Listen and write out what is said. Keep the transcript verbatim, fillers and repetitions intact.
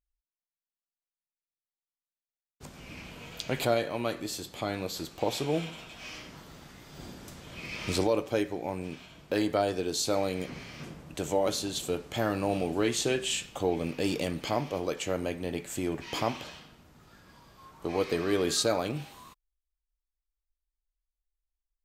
Okay, I'll make this as painless as possible. There's a lot of people on eBay that are selling devices for paranormal research called an E M pump, electromagnetic field pump. But what they're really selling